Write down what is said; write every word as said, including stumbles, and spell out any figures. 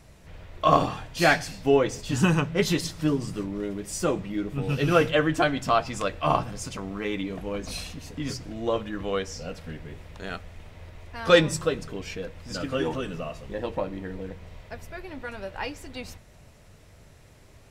Oh, Jack's voice, it just it just fills the room. It's so beautiful. And like every time he talks, he's like, oh, that is such a radio voice. He just loved your voice. That's creepy. Yeah. Um, Clayton's Clayton's cool shit. No, Clayton, Clayton is awesome. Yeah, he'll probably be here later. I've spoken in front of it. I used to do